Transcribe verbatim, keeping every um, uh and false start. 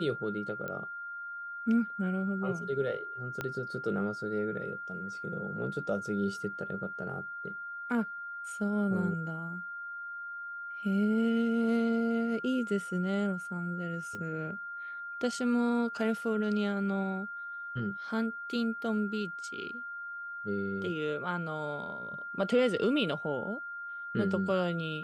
い予報でいたから、うん、なるほ半ど。袖ぐらい、半袖とちょっと長袖ぐらいだったんですけど、もうちょっと厚着してったらよかったなって。あ、そうなうん。んだ。へえ、いいですね、ロサンゼルス。私もカリフォルニアのうん。ハンティントンビーチっえー、ていう、あの、まあ、とりあえず海の方のとこうんうん。ろに